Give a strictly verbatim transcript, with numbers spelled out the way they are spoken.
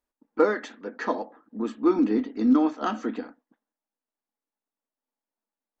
Bert the cop was wounded in North Africa.